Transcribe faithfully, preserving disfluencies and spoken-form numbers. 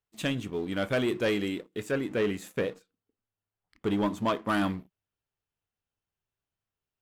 changeable. You know, if Elliot Daly, if Elliot Daly's fit, but he wants Mike Brown